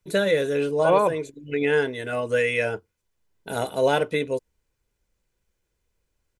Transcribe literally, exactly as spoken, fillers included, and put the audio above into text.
I tell you, there's a lot of Oh, things going on. You know, they uh, uh, a lot of people